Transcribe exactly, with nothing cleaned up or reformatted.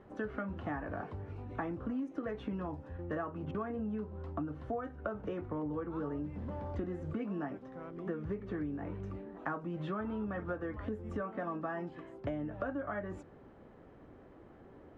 from Canada. I am pleased to let you know that I'll be joining you on the fourth of April, Lord willing, to this big night, the Victory Night. I'll be joining my brother Christian Calambagne and other artists